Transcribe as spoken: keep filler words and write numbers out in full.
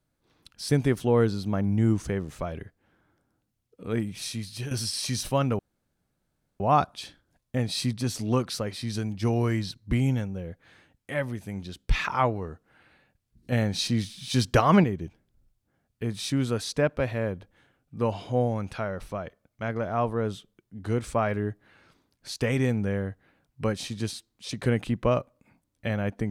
Cynthia Flores is my new favorite fighter. Like, she's just, she's fun to watch. And she just looks like she enjoys being in there. Everything just power. And she's just dominated. It, she was a step ahead the whole entire fight. Magda Alvarez, good fighter, stayed in there, but she just, she couldn't keep up. And I think